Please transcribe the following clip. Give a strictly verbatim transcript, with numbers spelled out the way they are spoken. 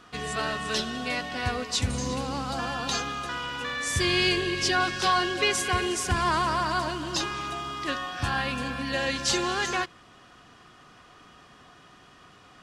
Và vâng nghe theo Chúa, xin cho con biết sẵn sàng thực hành lời Chúa đã